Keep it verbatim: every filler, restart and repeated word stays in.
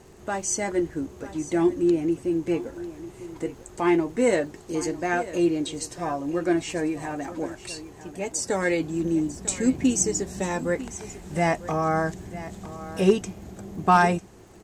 by seven hoop, but you don't need anything bigger. The final bib is about eight inches tall, and we're going to show you how that works. To get started, you need two pieces of fabric that are eight by